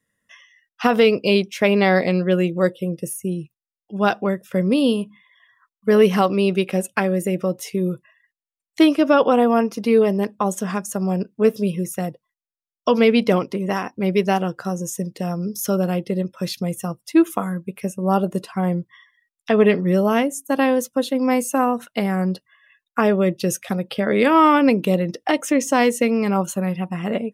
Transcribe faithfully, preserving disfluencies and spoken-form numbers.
having a trainer and really working to see what worked for me really helped me because I was able to think about what I wanted to do and then also have someone with me who said, oh, maybe don't do that. Maybe that'll cause a symptom, so that I didn't push myself too far, because a lot of the time I wouldn't realize that I was pushing myself and I would just kind of carry on and get into exercising, and all of a sudden I'd have a headache.